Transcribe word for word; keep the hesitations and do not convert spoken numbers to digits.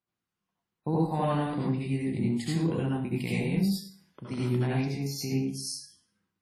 O'Connor competed in two Olympic Games with the United States.